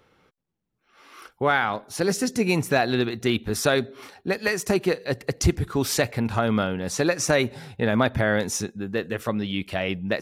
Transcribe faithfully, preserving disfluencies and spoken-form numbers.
Wow. So let's just dig into that a little bit deeper. So let, let's take a, a, a typical second homeowner. So let's say, you know, my parents, they're from the U K. Let's